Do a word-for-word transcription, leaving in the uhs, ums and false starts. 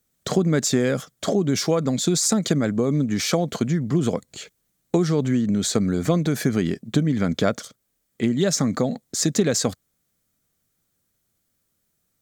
Trop de matière, trop de choix dans ce cinquième album du chantre du blues rock. Aujourd'hui, nous sommes le vingt-deux février deux mille vingt-quatre, et il y a cinq ans, c'était la sortie